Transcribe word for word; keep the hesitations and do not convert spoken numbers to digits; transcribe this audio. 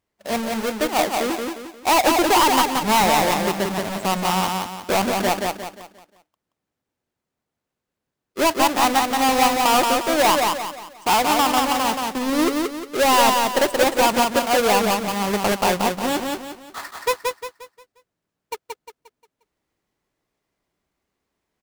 Yang gitu nggak sih? Eh itu tuh anaknya ya yang dikenceng sama tuan Grab. Ya kan anaknya yang mau itu ya. Soalnya namanya mati. Ya terus dia selamatin oh ya yang lupa-lupa banget.